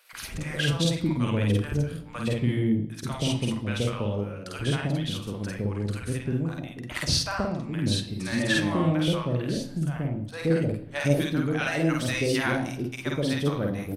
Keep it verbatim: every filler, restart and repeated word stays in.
De hersenstik moet nog een beetje prettig. Omdat je nu, het kan soms nog best wel uh, druk zijn. Weet je dat wel tegenwoordig druk ligt. Maar echt staan mensen. Nee, het is gewoon best wel. Zeker. Ja, ik vind het ook alleen nog steeds. Ja, ik, ik heb nog steeds ook bij denken.